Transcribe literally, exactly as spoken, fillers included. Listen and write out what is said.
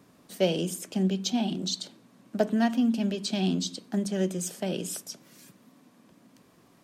Face can be changed, but nothing can be changed until it is faced.